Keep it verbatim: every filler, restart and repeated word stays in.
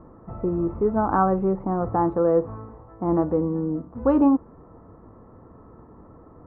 the seasonal allergies here in Los Angeles, and I've been waiting